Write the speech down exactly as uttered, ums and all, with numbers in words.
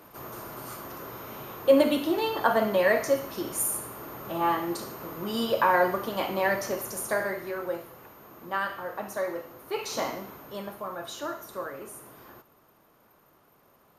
In the beginning of a narrative piece, and we are looking at narratives to start our year with, not, our, I'm sorry, with fiction in the form of short stories,